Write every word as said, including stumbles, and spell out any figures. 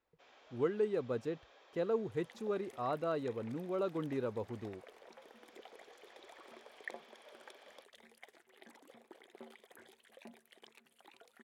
ಒಳ್ಳೆಯ ಬಜೆಟ್ ಕೆಲವು ಹೆಚ್ಚುವರಿ ಆದಾಯವನ್ನು ಒಳಗೊಂಡಿರಬಹುದು.